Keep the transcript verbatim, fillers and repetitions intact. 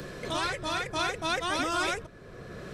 Mine, mine, mine, mine, mine, mine.